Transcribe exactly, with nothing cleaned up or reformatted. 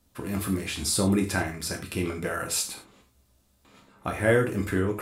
for information so many times I became embarrassed. I hired Imperial